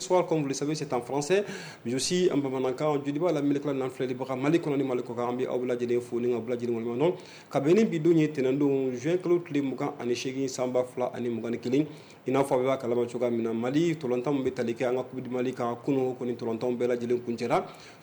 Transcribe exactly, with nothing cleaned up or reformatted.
Soit comme vous le savez, c'est en français, mais aussi en bamananka, du débat la médecine dans le débat Mali qu'on a mal au Karambi, au Bladje de Fouling, au Bladje de Molmanon, Kabeni Bidouni, Tenando, Jean Claude Lemuka, Anishegi, Samba Fla, Animugan Killing, in a faveur Kalamachoga, Mina Mali, Tolantam Betalika, Angaku Mali, Kuno, Koni Tolantam, Bella Jilin Kunchera.